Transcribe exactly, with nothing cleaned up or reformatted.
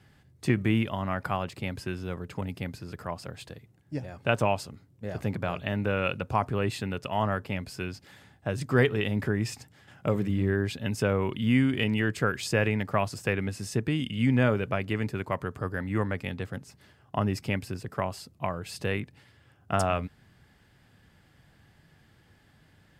to be on our college campuses, over twenty campuses across our state. Yeah. yeah. That's awesome yeah. to think about. And the, the population that's on our campuses has greatly increased over the years. And so you in your church setting across the state of Mississippi, you know that by giving to the cooperative program, you are making a difference on these campuses across our state. Um,